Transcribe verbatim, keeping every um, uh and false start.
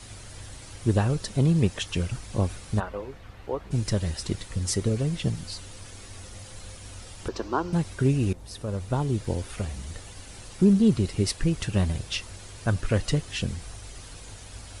without any mixture of narrow or interested considerations. But a man like Greaves for a valuable friend, we needed his patronage and protection.